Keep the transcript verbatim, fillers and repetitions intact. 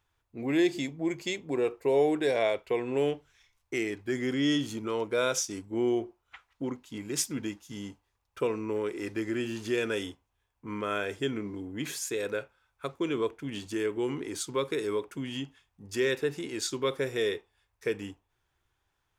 ngureki ɓurki ɓura towde ha tolno e degriji nogas e goo ɓurki lesɗude ki tolno e degriji jeenayi ma hendu ndu wif seeɗa hakkunde waktuji jeegom e subaka e waktuji jeetati e subaka he kadi